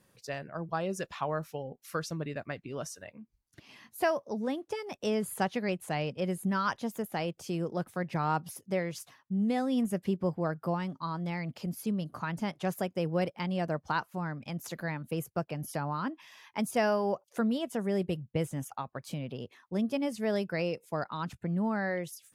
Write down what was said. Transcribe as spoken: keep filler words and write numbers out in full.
LinkedIn, or why is it powerful for somebody that might be listening? So LinkedIn is such a great site. It is not just a site to look for jobs. There's millions of people who are going on there and consuming content just like they would any other platform, Instagram, Facebook, and so on. And so for me, it's a really big business opportunity. LinkedIn is really great for entrepreneurs,